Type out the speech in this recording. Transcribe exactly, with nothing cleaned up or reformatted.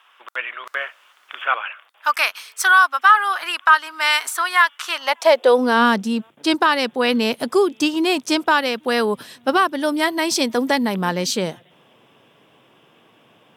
ဘယ်လိုပဲသူစားပါတယ်ဟုတ်ကဲ့ဆိုတော့ဘဘတို့အဲ့ဒီပါလီမန်အစိုးရခေတ်လက်ထက်တုန်းကဒီကျင်းပတဲ့ပွဲနဲ့အခုဒီနေ့ကျင်းပတဲ့ပွဲကိုဘဘဘယ်လိုများနှိုင်းယှဉ်သုံးသပ်နိုင်ပါလဲရှင့်